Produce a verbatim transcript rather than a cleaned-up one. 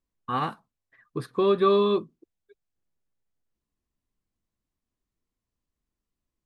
हाँ, उसको जो